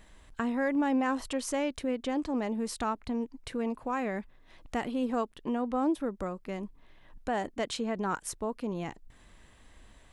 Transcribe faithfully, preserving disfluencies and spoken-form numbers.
I heard my master say to a gentleman who stopped him to inquire that he hoped no bones were broken, but that she had not spoken yet.